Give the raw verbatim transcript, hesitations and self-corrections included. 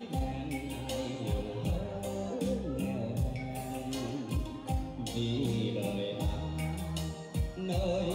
vì đời nơi